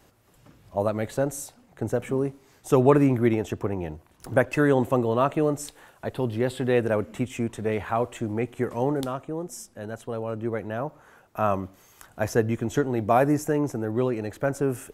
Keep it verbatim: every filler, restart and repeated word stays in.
All that makes sense conceptually? So what are the ingredients you're putting in? Bacterial and fungal inoculants. I told you yesterday that I would teach you today how to make your own inoculants, and that's what I want to do right now. Um, I said you can certainly buy these things, and they're really inexpensive,